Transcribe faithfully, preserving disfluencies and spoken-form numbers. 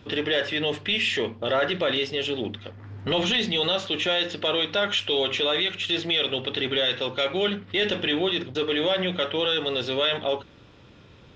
употреблять вино в пищу ради болезни желудка. Но в жизни у нас случается порой так, что человек чрезмерно употребляет алкоголь, и это приводит к заболеванию, которое мы называем алкоголизмом.